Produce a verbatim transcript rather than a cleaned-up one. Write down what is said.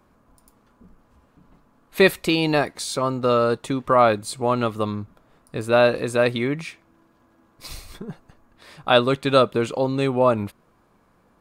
fifteen X on the two prides. One of them. Is that is that huge? I looked it up. There's only one.